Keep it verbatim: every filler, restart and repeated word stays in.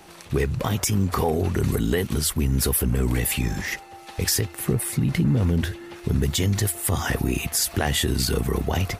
where biting cold and relentless winds offer no refuge, except for a fleeting moment when magenta fireweed splashes over a white